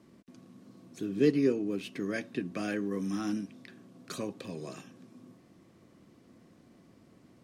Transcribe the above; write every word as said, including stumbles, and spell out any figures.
The video was directed by Roman Coppola.